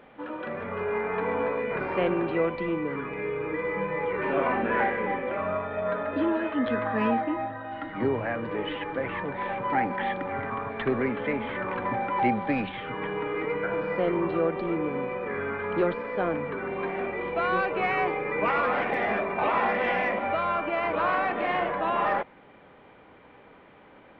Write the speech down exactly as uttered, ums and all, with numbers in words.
Send your demons. You know, I think you're crazy. You have the special strength to resist the beast. Send your demon, your son. Vargas! Vargas! Vargas! Vargas! Vargas!